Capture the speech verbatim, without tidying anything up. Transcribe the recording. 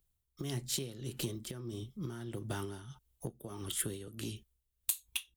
me acel i kin jami ma lubanga okwongo cweyogi.